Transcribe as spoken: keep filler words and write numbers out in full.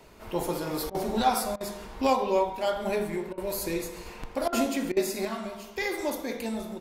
Estou fazendo as configurações, logo logo trago um review para vocês, para a gente ver se realmente teve umas pequenas mudanças.